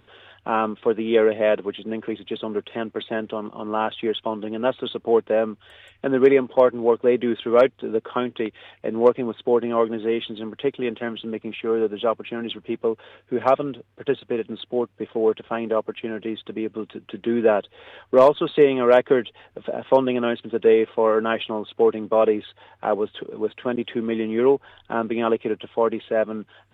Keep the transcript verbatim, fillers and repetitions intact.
um, for the year ahead, which is an increase of just under ten percent on, on last year's funding, and that's to support them and the really important work they do throughout the county in working with sporting organisations, and particularly in terms of making sure that there's opportunities for people who haven't participated in sport before to find opportunities to be able to, to do that. We're also seeing a record of funding announcement today for national sporting bodies uh, with, with twenty-two million euro um, being allocated to forty-seven